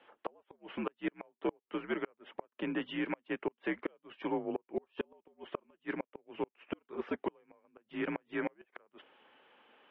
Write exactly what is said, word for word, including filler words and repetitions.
Талас облусунда жыйырма алты отуз бир градус, Баткенде жыйырма жети отуз эки градус жылуу болот. Ош Жалал облустарында жыйырма тогуз отуз төрт, ысык көл аймагында жыйырма жыйырма беш градус.